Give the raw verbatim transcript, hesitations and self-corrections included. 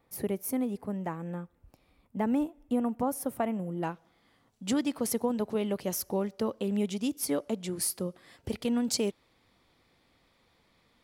Resurrezione di condanna. Da me io non posso fare nulla. Giudico secondo quello che ascolto e il mio giudizio è giusto, perché non cerco